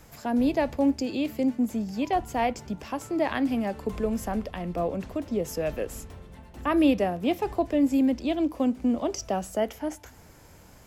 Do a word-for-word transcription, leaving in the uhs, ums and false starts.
Frameda punkt de finden Sie jederzeit die passende Anhängerkupplung samt Einbau- und Kodierservice. Frameda, wir verkuppeln Sie mit Ihren Kunden und das seit fast